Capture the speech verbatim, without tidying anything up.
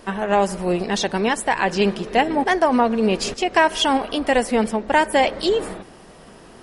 rozwój naszego miasta, a dzięki temu będą mogli mieć ciekawszą, interesującą pracę i